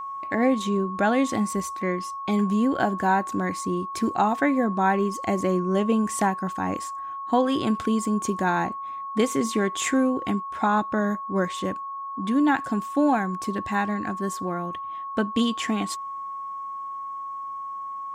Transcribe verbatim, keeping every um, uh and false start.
I urge you, brothers and sisters, in view of God's mercy, to offer your bodies as a living sacrifice, holy and pleasing to God. This is your true and proper worship. Do not conform to the pattern of this world, but be transformed.